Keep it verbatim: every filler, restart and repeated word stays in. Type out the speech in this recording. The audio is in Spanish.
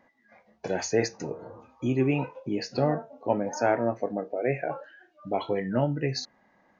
Tras esto, Irving y Storm comenzaron a formar pareja bajo el nombre Sue.